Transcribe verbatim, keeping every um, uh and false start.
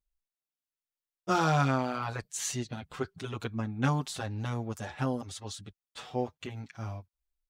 Ah, uh, let's see. Gonna quickly look at my notes. I know what the hell I'm supposed to be talking about.